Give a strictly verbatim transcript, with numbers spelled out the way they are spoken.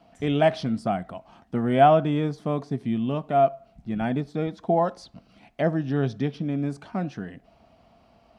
election cycle. The reality is, folks, if you look up United States courts, every jurisdiction in this country